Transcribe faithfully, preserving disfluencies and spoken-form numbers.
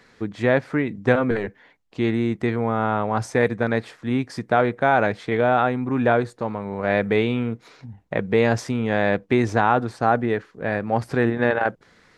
o Jeffrey Dahmer, que ele teve uma, uma série da Netflix e tal, e cara, chega a embrulhar o estômago. É bem, é bem assim, é pesado, sabe? É- é, mostra ele, né,